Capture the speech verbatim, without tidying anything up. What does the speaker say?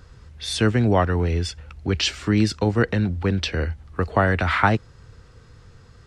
Serving waterways, which freeze over in winter, required a high